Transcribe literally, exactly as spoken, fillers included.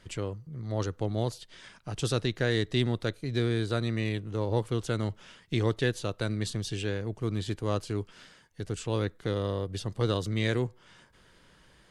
čo môže pomôcť. A čo sa týka jej týmu, tak ide za nimi do Hochfilzenu ich otec a ten, myslím si, že ukludní situáciu. Je to človek, by som povedal, z mieru.